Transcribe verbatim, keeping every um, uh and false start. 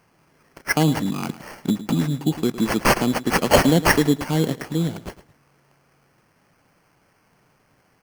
Schauen Sie mal, in diesem Buch wird die Substanz bis aufs letzte Detail erklärt.